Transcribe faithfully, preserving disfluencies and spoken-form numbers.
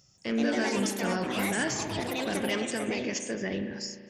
Hem de desinstal·lar el pedaç, perdrem també aquestes eines.